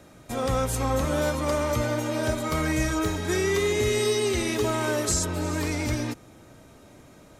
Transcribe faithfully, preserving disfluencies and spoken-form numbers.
Forever and ever you'll be my spring.